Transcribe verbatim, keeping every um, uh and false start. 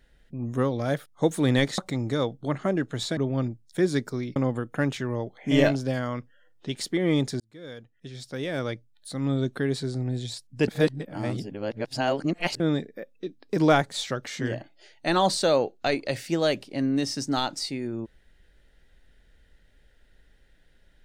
in real life. Hopefully next can go one hundred percent to one physically over Crunchyroll, hands yeah. down. The experience is good. It's just that, yeah, like some of the criticism is just the I, it, it lacks structure. Yeah. And also, I, I feel like, and this is not to